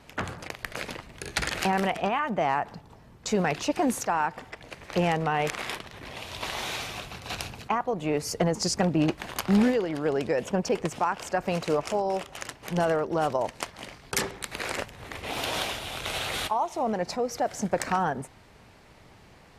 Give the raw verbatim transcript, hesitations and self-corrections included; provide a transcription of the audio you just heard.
And I'm going to add that to my chicken stock and my apple juice, and it's just going to be really, really good. It's going to take this box stuffing to a whole another level. Also, I'm going to toast up some pecans.